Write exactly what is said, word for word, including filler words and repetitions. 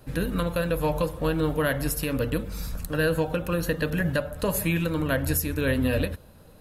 നമുക്ക് അതിന്റെ focus point നമുക്ക് അഡ്ജസ്റ്റ് ചെയ്യാൻ പറ്റും. അതായത് ഫോക്കൽ പോയിന്റ് സെറ്റപ്പിൽ ഡെപ്ത് ഓഫ് ഫീൽഡ് നമ്മൾ അഡ്ജസ്റ്റ് ചെയ്ത് കഴിഞ്ഞാൽ